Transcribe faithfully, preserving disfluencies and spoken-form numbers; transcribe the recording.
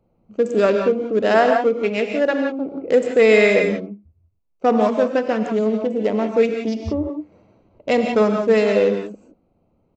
Festival cultural, porque en eso era muy este, famosa esta canción que se llama Soy Tico. Entonces,